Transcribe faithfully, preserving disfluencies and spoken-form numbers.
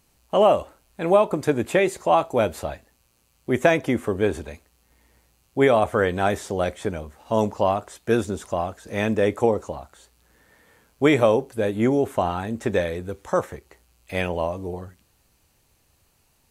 Hello, and welcome to the Chase Clock website. We thank you for visiting. We offer a nice selection of home clocks, business clocks, and decor clocks. We hope that you will find today the perfect analog or